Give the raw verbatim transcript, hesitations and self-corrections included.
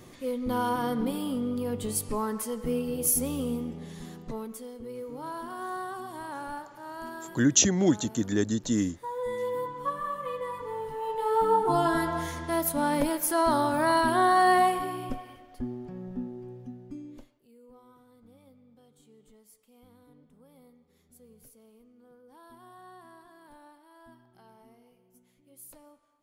You're not mean, you're just born to be seen, born to be wild. Включи мультики для детей. That's why it's alright. You want in, but you just can't win, so you stay in the lights. You're so